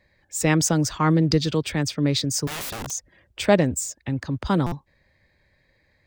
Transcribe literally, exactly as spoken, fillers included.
Samsung's Harman Digital Transformation Solutions, Tredence, and Compunal.